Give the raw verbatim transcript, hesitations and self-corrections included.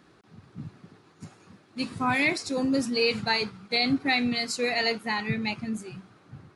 The cornerstone was laid by then Prime Minister Alexander Mackenzie.